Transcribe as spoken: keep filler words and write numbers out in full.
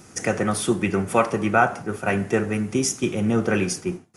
Scatenò subito un forte dibattito fra interventisti e neutralisti.